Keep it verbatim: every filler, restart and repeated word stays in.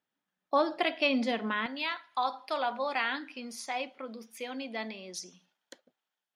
Oltre che in Germania, Otto lavora anche in sei produzioni danesi.